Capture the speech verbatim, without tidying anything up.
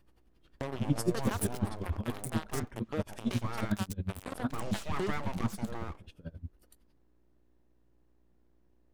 Diese Klasse zur heutigen Kryptographie kann